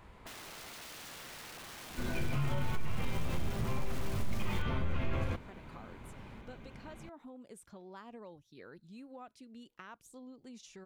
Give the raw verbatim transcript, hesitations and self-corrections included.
Credit cards. But because your home is collateral here, you want to be absolutely sure